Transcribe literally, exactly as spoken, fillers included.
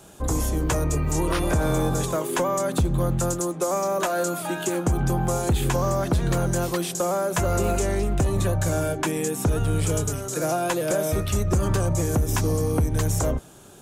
Em cima do muro, é, nós tá forte, contando dólar. Eu fiquei muito mais forte com a minha gostosa. Ninguém entende a cabeça de um jovem tralha. Peço que Deus me abençoe nessa